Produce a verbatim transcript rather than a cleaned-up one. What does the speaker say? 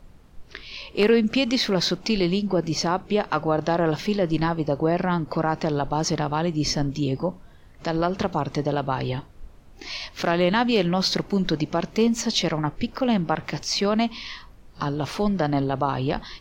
Ero in piedi sulla sottile lingua di sabbia a guardare la fila di navi da guerra ancorate alla base navale di San Diego dall'altra parte della baia. Fra le navi e il nostro punto di partenza c'era una piccola imbarcazione alla fonda nella baia